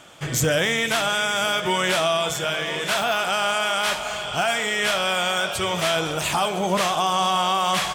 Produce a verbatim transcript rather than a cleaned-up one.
زينب ويا زينب أيتها الحوراء